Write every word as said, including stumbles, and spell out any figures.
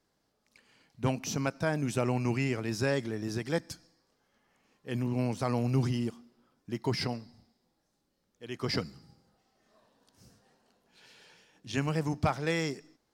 Donc ce matin, nous allons nourrir les aigles et les aiglettes, et nous allons nourrir les cochons et les cochonnes. J'aimerais vous parler